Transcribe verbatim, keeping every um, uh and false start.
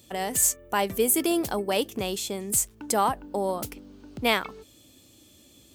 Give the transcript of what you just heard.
us by visiting awake nations dot org. Now,